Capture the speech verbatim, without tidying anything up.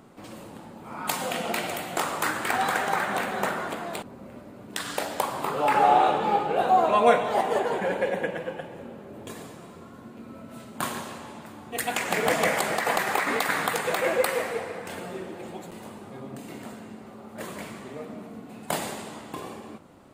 Long ơi.